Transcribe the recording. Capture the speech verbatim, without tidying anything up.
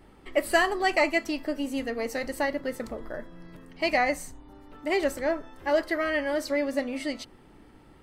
It sounded like I get to eat cookies either way, so I decided to play some poker. Hey guys. Hey Jessica. I looked around and noticed Ray was unusually ch